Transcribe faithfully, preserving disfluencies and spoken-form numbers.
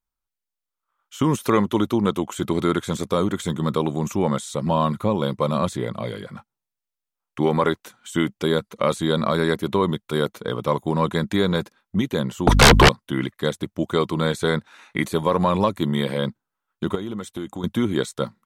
Sundström tuli tunnetuksi tuhatyhdeksänsataayhdeksänkymmentäluvun Suomessa maan kalleimpana asianajajana. Tuomarit, syyttäjät, asianajajat ja toimittajat eivät alkuun oikein tienneet, miten suhtautua tyylikkäästi pukeutuneeseen, itse varmaan lakimieheen, joka ilmestyi kuin tyhjästä